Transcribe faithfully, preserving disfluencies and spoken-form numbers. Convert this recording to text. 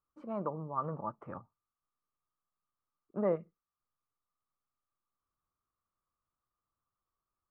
시간이 너무 많은 것 같아요. 네.